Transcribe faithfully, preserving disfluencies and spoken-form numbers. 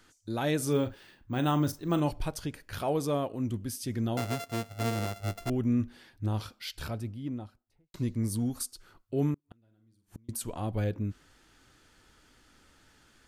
leise. Mein Name ist immer noch Patrick Krauser und du bist hier genau richtig, wenn du nach Methoden, nach Strategien, nach Techniken suchst, um an deiner Misophonie zu arbeiten.